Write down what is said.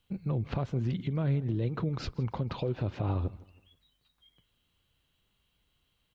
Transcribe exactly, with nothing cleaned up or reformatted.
umfassen sie immerhin Lenkungs- und Kontrollverfahren.